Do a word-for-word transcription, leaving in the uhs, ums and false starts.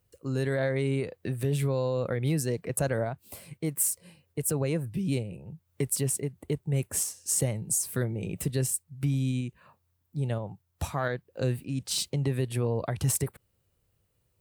literary, visual, or music, et cetera. It's it's a way of being. It's just it it makes sense for me to just be, you know, part of each individual artistic